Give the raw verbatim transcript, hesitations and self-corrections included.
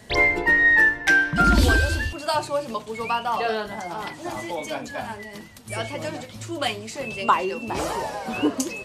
就是我就是不知道说什么胡说八道。对对对啊，那今今这两天，然后他就是出门一瞬间买买火。